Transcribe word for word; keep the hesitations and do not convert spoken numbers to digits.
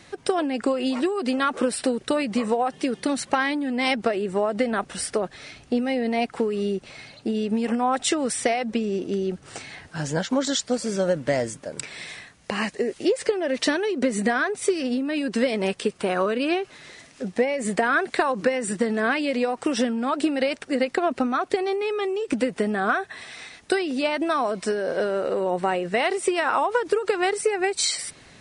To nego i ljudi naprosto u toj divoti, u tom spajanju neba i vode naprosto imaju neku i, i mirnoću u sebi. I... A znaš možda što se zove bezdan? Pa iskreno rečeno i bezdanci imaju dve neke teorije. Bez dan kao bez dna, jer je okružen mnogim rekama, pa maltene nema nigde dna. To je jedna od uh, ovaj verzija, a ova druga verzija već